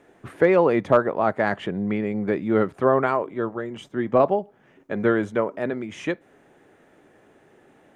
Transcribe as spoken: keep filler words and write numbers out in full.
fail a target lock action, meaning that you have thrown out your range three bubble and there is no enemy ship